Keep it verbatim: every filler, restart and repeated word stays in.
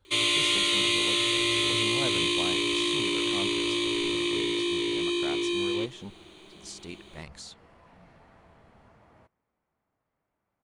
The system as it looked was enlivened by a singular contest between the Whigs and the Democrats in relation to the state banks.